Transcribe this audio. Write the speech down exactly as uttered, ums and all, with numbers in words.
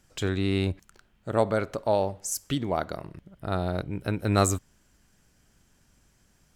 czyli Robert O. Speedwagon. Nazwa